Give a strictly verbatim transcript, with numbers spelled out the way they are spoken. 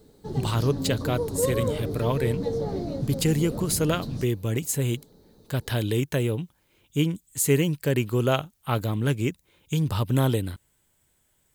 ᱵᱷᱟᱨᱚᱛ ᱡᱟᱠᱟᱛ ᱥᱮᱨᱮᱧ ᱦᱮᱯᱨᱟᱣ ᱨᱮᱱ ᱵᱤᱪᱟᱹᱨᱤᱭᱟᱹ ᱠᱚ ᱥᱟᱞᱟᱜ ᱵᱮᱼᱵᱟᱹᱲᱤᱡ ᱥᱟᱹᱦᱤᱡ ᱠᱟᱛᱷᱟ ᱞᱟᱹᱭ ᱛᱟᱭᱚᱢ ᱤᱧ ᱥᱮᱨᱮᱧ ᱠᱟᱹᱨᱤᱜᱚᱞᱟᱜ ᱟᱜᱟᱢ ᱞᱟᱹᱜᱤᱫ ᱤᱧ ᱵᱷᱟᱵᱽᱱᱟ ᱞᱮᱱᱟ ᱾